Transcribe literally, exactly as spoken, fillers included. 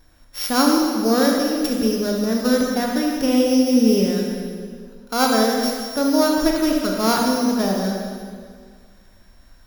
Some worthy to be remembered every day in the year, others the more quickly forgotten the better.